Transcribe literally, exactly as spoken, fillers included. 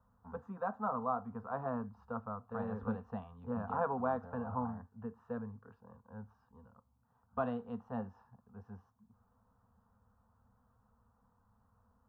But see, that's not a lot because I had stuff out there. Right, that's like, what it's saying. You yeah, I have a wax pen at home higher. that's seventy percent. That's, you know. But it, it says, this is,